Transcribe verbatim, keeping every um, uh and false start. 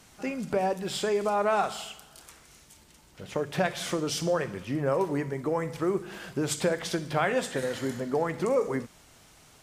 nothing bad to say about us. That's our text for this morning. Did you know we've been going through this text in Titus, and as we've been going through it, we've